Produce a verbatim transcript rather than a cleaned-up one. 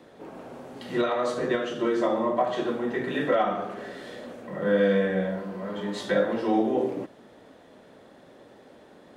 E lá nós perdemos de dois a um, uma partida muito equilibrada. É, a gente espera um jogo